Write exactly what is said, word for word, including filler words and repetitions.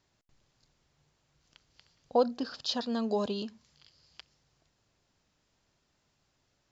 отдых в черногории